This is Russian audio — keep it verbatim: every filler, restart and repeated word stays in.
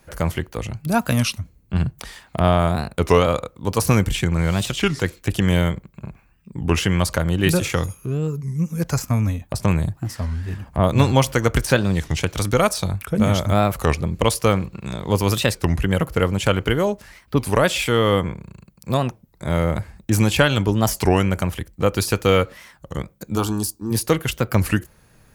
Это конфликт тоже? Да, конечно. Угу. А, это вот основные причины мы, наверное, очерчили так, такими большими мазками, или есть да, еще? Это основные. Основные. На самом деле. А, ну, да. Может, тогда прицельно в них начать разбираться? Конечно. Да, а в каждом. Просто вот возвращаясь к тому примеру, который я вначале привел, тут врач, ну, он э, изначально был настроен на конфликт. Да? То есть это даже не, не столько, что конфликт